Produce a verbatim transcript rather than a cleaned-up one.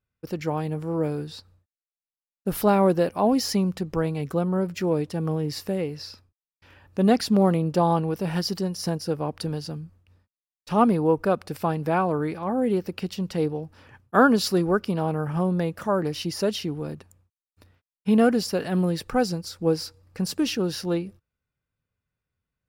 with a drawing of a rose, the flower that always seemed to bring a glimmer of joy to Emily's face. The next morning dawned with a hesitant sense of optimism. Tommy woke up to find Valerie already at the kitchen table, earnestly working on her homemade card as she said she would. He noticed that Emily's presence was conspicuously